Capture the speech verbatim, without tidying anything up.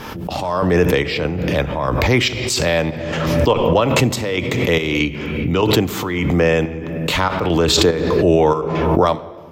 harm innovation and harm patients. And look, one can take a Milton Friedman capitalistic or